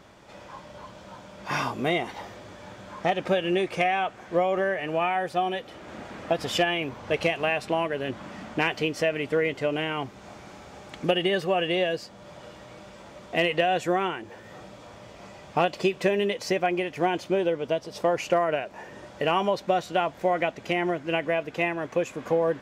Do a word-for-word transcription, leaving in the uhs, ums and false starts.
Oh man, had to put a new cap, rotor, and wires on it. That's a shame. They can't last longer than nineteen seventy-three until now. But it is what it is, and it does run. I'll have to keep tuning it, see if I can get it to run smoother, but that's its first startup. It almost busted out before I got the camera, then I grabbed the camera and pushed record.